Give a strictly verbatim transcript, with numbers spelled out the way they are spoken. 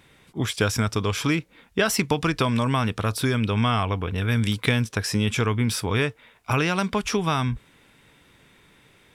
Už ste asi na to došli. Ja si popri tom normálne pracujem doma, alebo neviem, víkend, tak si niečo robím svoje, ale ja len počúvam.